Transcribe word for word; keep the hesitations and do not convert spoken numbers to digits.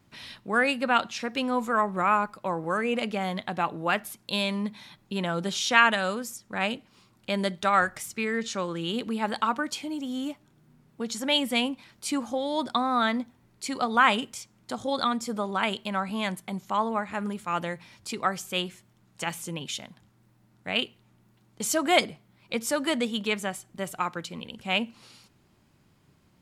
worried about tripping over a rock or worried again about what's in, you know, the shadows, right? In the dark spiritually, we have the opportunity, which is amazing, to hold on to a light, to hold on to the light in our hands and follow our Heavenly Father to our safe destination, right? It's so good. It's so good that he gives us this opportunity, okay?